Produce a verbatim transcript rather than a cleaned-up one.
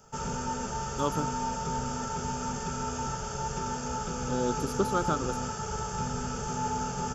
اه فاهم. آه، تسكو سمعت عنه بس.